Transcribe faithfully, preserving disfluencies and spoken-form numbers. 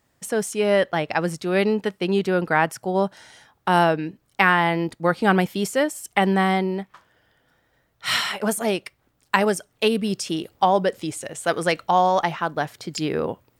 associate. Like I was doing the thing you do in grad school um, and working on my thesis. And then it was like I was A B T, all but thesis. That was like all I had left to do.